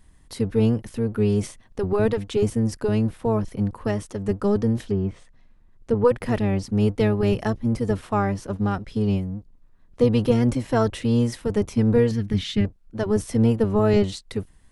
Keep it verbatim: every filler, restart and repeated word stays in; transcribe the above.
to bring through Greece the word of Jason's going forth in quest of the golden fleece. The woodcutters made their way up into the forests of Mount Pelion. They began to fell trees for the timbers of the ship that was to make the voyage to